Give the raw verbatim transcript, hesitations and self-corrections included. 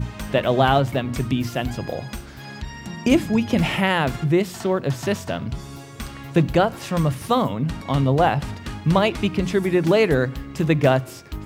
that allows them to be sensible. If we can have this sort of system, the guts from a phone on the left might be contributed later to the guts